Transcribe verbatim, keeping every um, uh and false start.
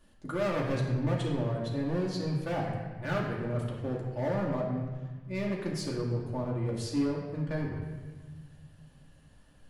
The growler has been much enlarged and is, in fact, now big enough to hold all our mutton and a considerable quantity of seal and penguin.